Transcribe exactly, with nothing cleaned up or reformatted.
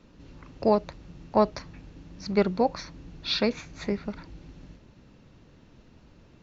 код от sberbox шесть цифр